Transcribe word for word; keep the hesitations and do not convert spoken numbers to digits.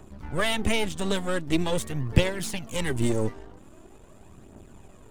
Rampage delivered the most embarrassing interview